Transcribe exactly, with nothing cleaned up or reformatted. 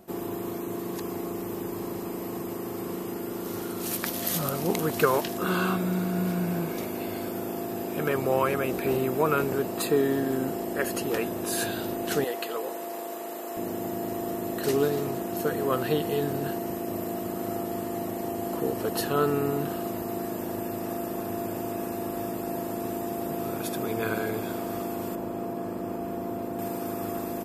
Right, what have we got? Um, M M Y, M A P, one hundred two F T eight, twenty-eight kilowatt. Cooling, thirty-one heating, quarter per tonne. What else do we know?